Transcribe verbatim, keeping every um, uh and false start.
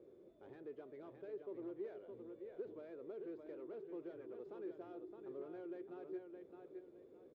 A handy jumping off place for the Riviera. This way, the motorists get a restful journey to the sunny south, and there are no late nights.